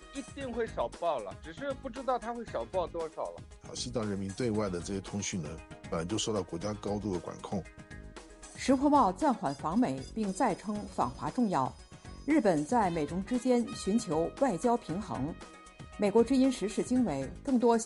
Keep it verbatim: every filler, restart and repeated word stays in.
一定会少报了，只是不知道它会少报多少了。好，西藏人民对外的这些通讯呢，本来就受到国家高度的管控。时报报暂缓访美，并再称访华重要。日本在美中之间寻求外交平衡。美国之音时事经纬，更多